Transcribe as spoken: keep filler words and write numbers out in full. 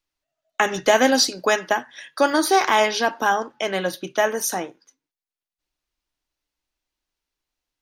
A mitad de los cincuenta, conoce a Ezra Pound en el hospital de St.